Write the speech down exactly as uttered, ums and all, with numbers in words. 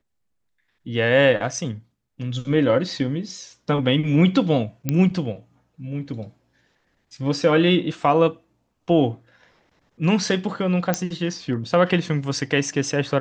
E é, assim, um dos melhores filmes, também muito bom, muito bom, muito bom. Se você olha e fala, pô, não sei porque eu nunca assisti esse filme. Sabe aquele filme que você quer esquecer a história